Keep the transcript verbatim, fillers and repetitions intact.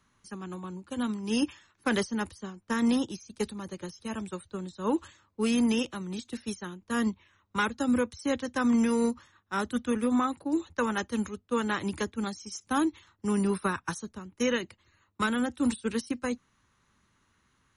Isa manao manokana amin'ny fandraisana mpizahatany isika eto Madagasikara amin'izao fotoana izao hoy ny ministra fizahantany. Maro tamin'ireo mpisehatra tamin'io tontolo io manko tao anatin'ny roa taona nikatona sisy tany no niova asa tanteraka. Manana tondrozora sy